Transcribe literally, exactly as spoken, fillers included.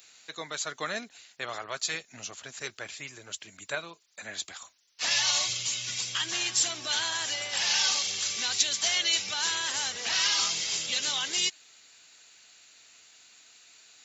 De conversar con él, Eva Galvache nos ofrece el perfil de nuestro invitado en el espejo.